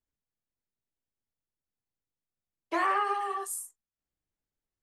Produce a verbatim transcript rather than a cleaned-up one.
Cas!